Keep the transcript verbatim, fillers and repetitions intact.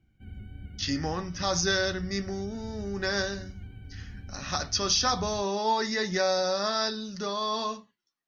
کی منتظر میمونه حتی شبای یلدا؟